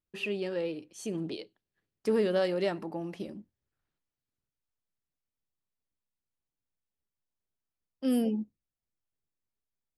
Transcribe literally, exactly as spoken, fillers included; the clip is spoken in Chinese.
是因为性别，就会觉得有点不公平。嗯